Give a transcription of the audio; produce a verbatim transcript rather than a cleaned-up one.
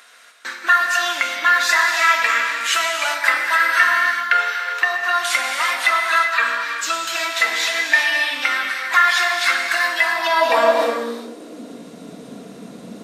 猫鸡与猫小鸭鸭，水温刚刚好，婆婆水来做泡泡，今天真是美妙，大声唱歌扭扭摇。